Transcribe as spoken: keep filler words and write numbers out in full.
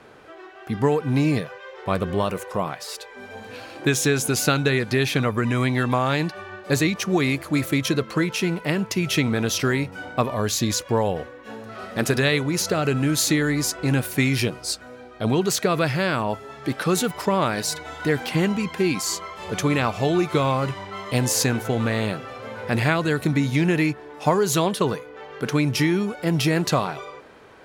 Be brought near by the blood of Christ. This is the Sunday edition of Renewing Your Mind, as each week we feature the preaching and teaching ministry of R C Sproul. And today we start a new series in Ephesians, and we'll discover how, because of Christ, there can be peace between our holy God and sinful man, and how there can be unity horizontally between Jew and Gentile.